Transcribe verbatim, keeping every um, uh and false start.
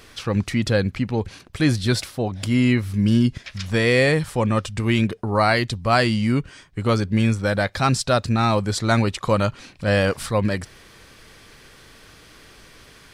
from Twitter, and people, please just forgive me there for not doing right by you, because it means that I can't start now this language corner uh, from ex-